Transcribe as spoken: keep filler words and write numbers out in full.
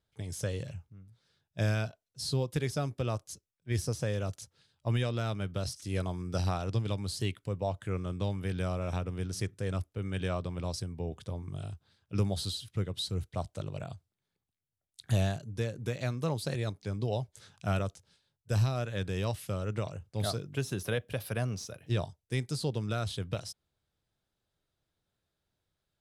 säger. Mm. Eh, så till exempel att vissa säger att ja, men jag lär mig bäst genom det här. De vill ha musik på i bakgrunden. De vill göra det här. De vill sitta i en öppen miljö. De vill ha sin bok. De, eh, eller de måste plugga på surfplatta eller vad det är. Eh, det, det enda de säger egentligen då är att det här är det jag föredrar. De ja, säger, precis, det är preferenser. Ja, det är inte så de lär sig bäst.